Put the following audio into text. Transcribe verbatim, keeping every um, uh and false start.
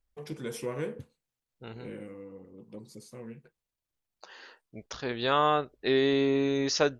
toutes les soirées. Et, Mhm. euh, donc c'est ça, oui. Très bien. Et ça,